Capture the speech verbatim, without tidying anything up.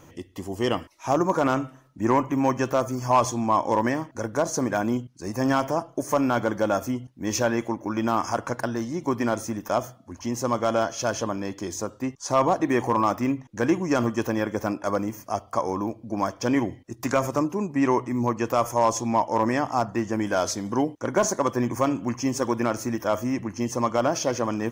itti fufeera. Haaluma kanaan biiroon dhimma hojjetaa fi hawaasummaa Oromiyaa gargaarsa midhaanii, zayita nyaataa, uffannaa galgalaa fi meeshaalee qulqullinaa harka qalleeyyii godina Arsii Lixaaf bulchiinsa magaalaa Shaashamannee keessatti sababa dhibee koronaatiin galii guyyaan hojjetanii argatan dhabaniif akka oolu gumaachaniiru. Itti gaafatamtuun biiroo dhimma hojjetaa fi hawaasummaa Oromiyaa aadde Jamiilaa Simbiruu gargaarsa qabatanii dhufan bulchiinsa godina Arsii Lixaa fi bulchiinsa magaalaa Shaashamannee